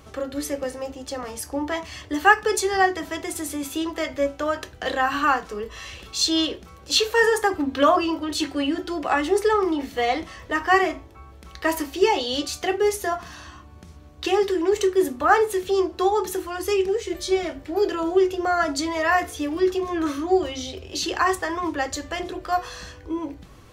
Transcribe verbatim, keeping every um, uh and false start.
produse cosmetice mai scumpe, le fac pe celelalte fete să se simte de tot rahatul. Și, și faza asta cu blogging-ul și cu YouTube a ajuns la un nivel la care, ca să fii aici, trebuie să cheltui nu știu câți bani, să fii în top, să folosești nu știu ce pudră, ultima generație, ultimul ruj, și asta nu-mi place, pentru că